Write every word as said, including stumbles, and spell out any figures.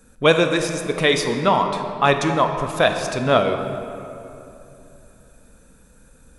Whether this is the case or not, I do not profess to know.